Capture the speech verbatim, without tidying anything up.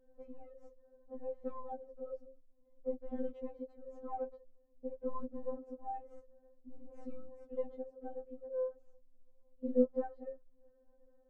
He looked at her.